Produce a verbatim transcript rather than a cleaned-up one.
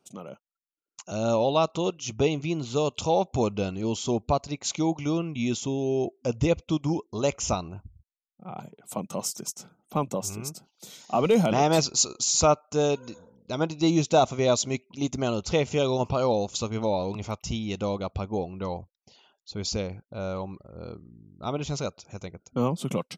Uh, olá a todos, bem-vindos ao Travpodden. Eu sou Patrik Skoglund e eu sou adepto do Leksand. Ah, fantastiskt. Fantastiskt. Mm. Ja, men det är härligt. Nej, men så, så att uh, ja, men det är just därför vi är så mycket, lite mer nu. Tre, fyra gånger per år försöker vi vara ungefär tio dagar per gång då. Så vi ser uh, om... Uh, ja, men det känns rätt, helt enkelt. Ja, såklart.